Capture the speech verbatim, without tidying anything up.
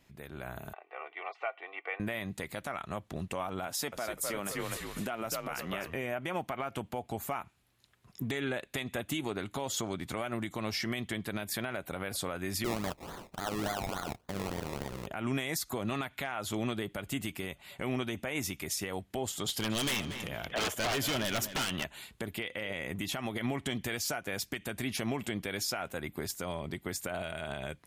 del di uno Stato indipendente catalano, appunto alla separazione, separazione dalla, dalla Spagna. Spagna. Eh, abbiamo parlato poco fa del tentativo del Kosovo di trovare un riconoscimento internazionale attraverso l'adesione alla, eh, all'UNESCO. Non a caso uno dei partiti che è uno dei paesi che si è opposto strenuamente a questa adesione è la Spagna, perché è, diciamo che è molto interessata, è spettatrice molto interessata di questo di questa